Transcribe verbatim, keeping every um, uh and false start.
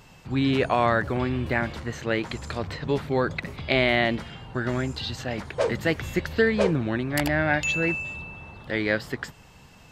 We are going down to this lake. It's called Tibble Fork, and we're going to just like, it's like six thirty in the morning right now, actually. There you go, six